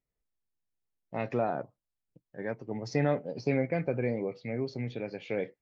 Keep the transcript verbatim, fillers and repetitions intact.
Ah, claro. El gato como sí, no, sí, me encanta DreamWorks, me gusta mucho las de Shrek.